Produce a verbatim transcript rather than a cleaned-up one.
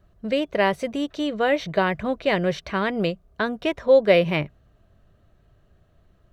वे त्रासिदी की वर्षगांठों के अनुष्ठान में अंकित हो गए हैं।